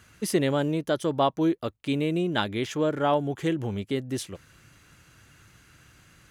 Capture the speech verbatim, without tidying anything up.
सिनेमांनी ताचो बापूय अक्किनेनी नागेश्वर राव मुखेल भुमिकेंत दिसलो.